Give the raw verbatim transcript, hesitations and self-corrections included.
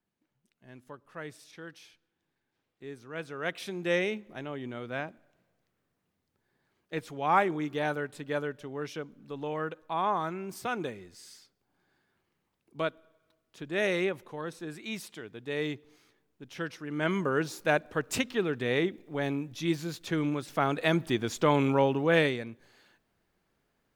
And for Christ Church is Resurrection Day. I know you know that. It's why we gather together to worship the Lord on Sundays. But today, of course, is Easter, the day the church remembers that particular day when Jesus' tomb was found empty, the stone rolled away, and